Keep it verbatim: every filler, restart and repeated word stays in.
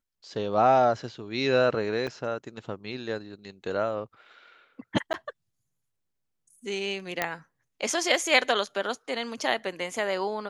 Se va, hace su vida, regresa, tiene familia, ni, ni enterado. Sí, mira, eso sí es cierto, los perros tienen mucha dependencia de uno